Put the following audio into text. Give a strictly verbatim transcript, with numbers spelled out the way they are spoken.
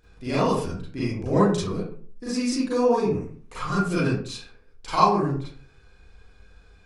The elephant, being born to it, is easygoing, confident, tolerant.